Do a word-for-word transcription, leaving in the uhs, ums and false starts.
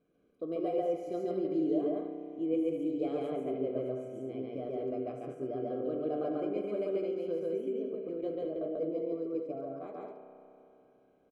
Tomé la decisión de mi vida y decidí ya salir de la oficina y quedarme en la casa cuidando. Bueno, la pandemia fue la que me hizo decidir, porque durante la pandemia tuve que trabajar.